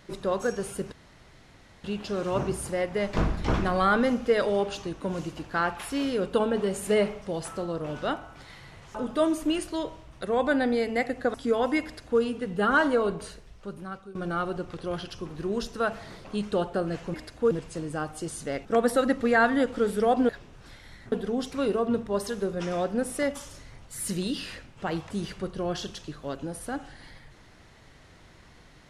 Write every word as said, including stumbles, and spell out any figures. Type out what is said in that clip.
toga da se priča o robi svede na lamente o opštoj komodifikaciji, o tome da je sve postalo roba. U tom smislu, roba nam je nekakav objekt koji ide dalje od, pod znakovima navoda, potrošačkog društva i totalne komercijalizacije svega. Roba se ovde pojavljuje kroz robno društvo i robno posredovane odnose svih, pa i tih potrošačkih odnosa,